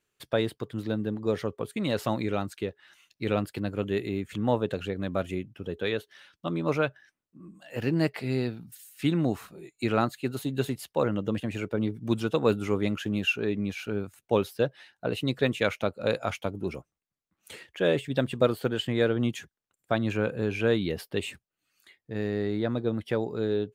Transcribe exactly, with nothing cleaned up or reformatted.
wyspa jest pod tym względem gorsza od Polski. Nie, są irlandzkie, irlandzkie nagrody filmowe, także jak najbardziej tutaj to jest. No mimo, że rynek filmów irlandzkich jest dosyć, dosyć spory. No domyślam się, że pewnie budżetowo jest dużo większy niż, niż w Polsce, ale się nie kręci aż tak, aż tak dużo. Cześć, witam Cię bardzo serdecznie, Jarownicz. Fajnie, że, że jesteś. Ja mega bym chciał